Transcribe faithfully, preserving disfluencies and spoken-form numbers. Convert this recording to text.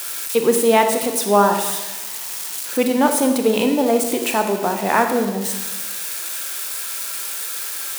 It was the advocate's wife, who did not seem to be in the least bit troubled by her ugliness.